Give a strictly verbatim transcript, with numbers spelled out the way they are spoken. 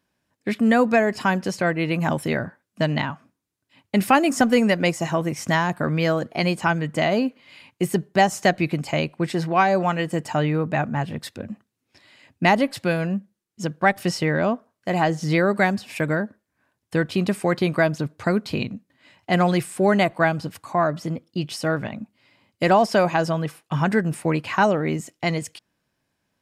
There's no better time to start eating healthier than now. And finding something that makes a healthy snack or meal at any time of day is the best step you can take, which is why I wanted to tell you about Magic Spoon. Magic Spoon is a breakfast cereal that has zero grams of sugar, thirteen to fourteen grams of protein, and only four net grams of carbs in each serving. It also has only one hundred forty calories and is